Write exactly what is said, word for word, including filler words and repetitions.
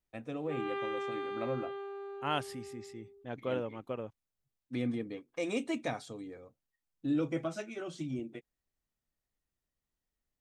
La gente lo veía con los oídos, bla, bla, bla. Ah, sí, sí, sí, me Bien, acuerdo, me bien, acuerdo. bien, bien, bien. En este caso, viejo, lo que pasa aquí es lo siguiente.